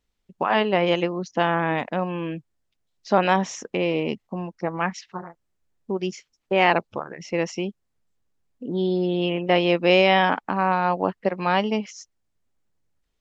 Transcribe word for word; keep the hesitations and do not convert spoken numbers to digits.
Igual a ella le gusta em, zonas eh, como que más para turistear, por decir así. Y la llevé a, a aguas termales